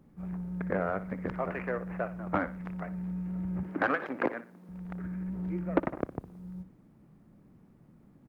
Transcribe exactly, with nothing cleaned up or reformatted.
Yeah, I think it's... I'll take care of it this afternoon. Right. Right. And listen, kid. He's got...